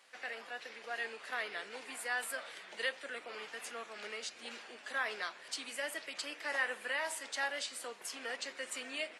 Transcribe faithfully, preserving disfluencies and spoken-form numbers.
care a intrat în vigoare în Ucraina nu vizează drepturile comunităților românești din Ucraina, ci vizează pe cei care ar vrea să ceară și să obțină cetățenie